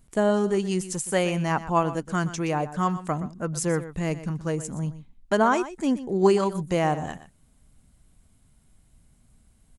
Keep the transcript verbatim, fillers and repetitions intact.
So they used to say in that part of the country I come from, observed Peg complacently. But I think oil's better.